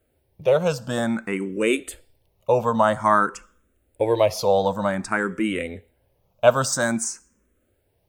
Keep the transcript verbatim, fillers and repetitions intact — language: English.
There has been a weight over my heart, over my soul, over my entire being, ever since